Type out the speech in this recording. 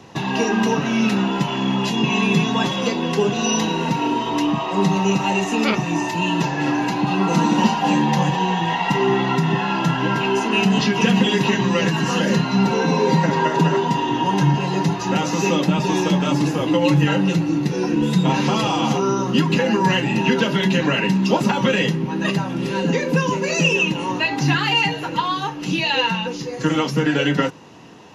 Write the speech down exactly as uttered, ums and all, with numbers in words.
She's definitely getting ready to slay. That's what's up, that's what's up, that's what's up. Come on here. Aha! You came ready. You definitely came ready. What's happening? You told me! The Giants are here. Couldn't have studied any better.